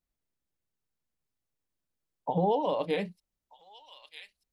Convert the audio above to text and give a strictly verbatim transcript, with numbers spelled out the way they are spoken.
哦，OK，